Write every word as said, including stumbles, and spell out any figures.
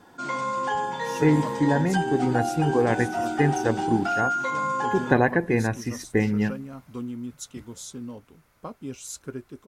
Se il filamento di una singola resistenza brucia, tutta la catena si spegne.